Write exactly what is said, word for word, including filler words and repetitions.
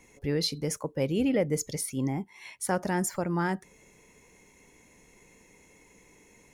și descoperirile despre sine s-au transformat